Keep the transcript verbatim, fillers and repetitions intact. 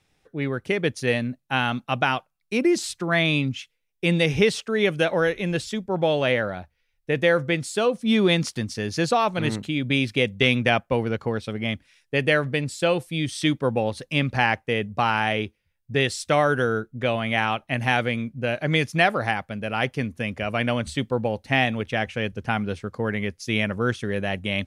we were kibitzing um, about it is strange in the history of the or in the Super Bowl era that there have been so few instances, as often mm. as Q Bs get dinged up over the course of a game, that there have been so few Super Bowls impacted by this starter going out and having the, I mean, it's never happened that I can think of. I know in Super Bowl ten, which actually at the time of this recording, it's the anniversary of that game,